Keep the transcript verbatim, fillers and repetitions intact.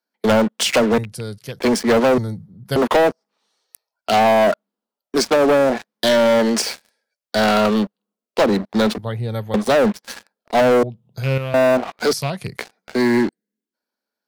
you know, struggling to get things together. And then, of course, uh, it's there and um, bloody mental monkey in everyone's names. Oh, her, uh, her psychic, who